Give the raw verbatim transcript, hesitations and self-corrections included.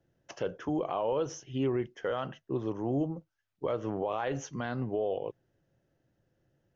After two hours, he returned to the room where the wise man was.